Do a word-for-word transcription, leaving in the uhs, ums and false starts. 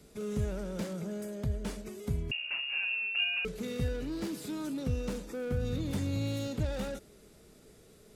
सुन कोई